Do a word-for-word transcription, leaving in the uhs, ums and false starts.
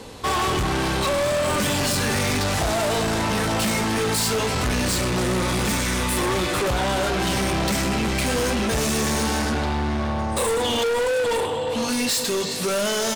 Stop that.